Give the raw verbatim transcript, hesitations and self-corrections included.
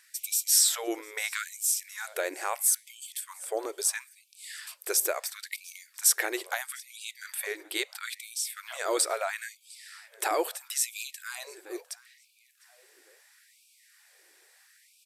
Das ist so mega inszeniert. Dein Herz beat von vorne bis hinten. Das ist der absolute Knie. Das kann ich einfach nur jedem empfehlen. Gebt euch das von mir aus alleine. Taucht in diese Welt ein und